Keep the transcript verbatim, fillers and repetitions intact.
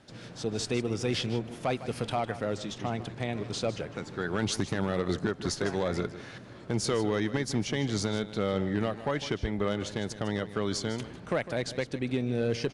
So the stabilization will fight the photographer as he's trying to pan with the subject. That's great. Wrench the camera out of his grip to stabilize it. And so uh, you've made some changes in it. Uh, you're not quite shipping, but I understand it's coming up fairly soon? Correct. I expect to begin uh, shipping